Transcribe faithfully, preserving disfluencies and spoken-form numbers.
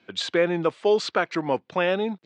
spanning the full spectrum of planning,